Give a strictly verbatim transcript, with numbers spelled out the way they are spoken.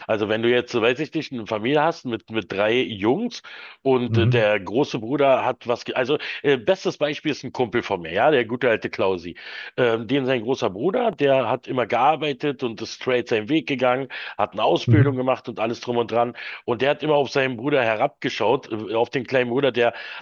Also wenn du jetzt, so weiß ich nicht, eine Familie hast mit, mit drei Jungs und äh, Mhm. der große Bruder hat was, ge- also äh, bestes Beispiel ist ein Kumpel von mir, ja, der gute alte Klausi. Ähm, den sein großer Bruder, der hat immer gearbeitet und ist straight seinen Weg gegangen, hat eine Ausbildung Mhm. gemacht und alles drum und dran. Und der hat immer auf seinen Bruder herabgeschaut, äh, auf den kleinen Bruder, der